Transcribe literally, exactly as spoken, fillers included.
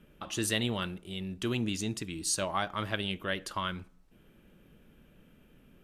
much as anyone in doing these interviews. So I, I'm having a great time